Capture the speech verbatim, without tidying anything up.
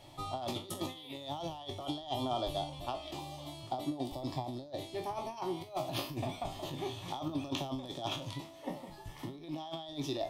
อ่านี่นี่เขาถ่ายตอนแรกเนาะเลยก็ครับอัพลงตอนคำเลยจะทำทางก็อัพลงตอนคำเลยก็มือขึ้นท้ายมายังสิแหละ